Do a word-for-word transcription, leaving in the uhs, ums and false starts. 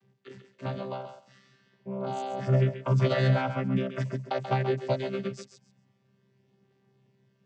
I find it funny that it's